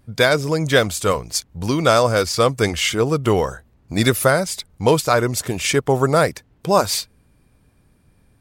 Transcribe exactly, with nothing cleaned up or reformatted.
Dazzling gemstones. Blue Nile has something she'll adore. Need it fast? Most items can ship overnight. Plus,